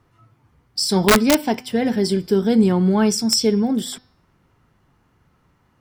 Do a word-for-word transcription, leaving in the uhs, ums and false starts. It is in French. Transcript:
Son relief actuel résulterait néanmoins essentiellement du souterrain.